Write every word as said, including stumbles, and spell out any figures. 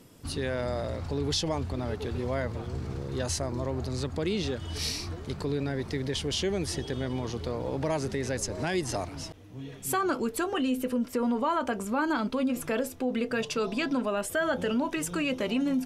Коли вишиванку навіть одягаємо, я сам родом з Запоріжжя, і коли навіть ти йдеш в вишиванці, тебе можуть образити і зайця, навіть зараз. Саме у цьому лісі функціонувала так звана Антонівська республіка, що об'єднувала села Тернопільської та Рівненської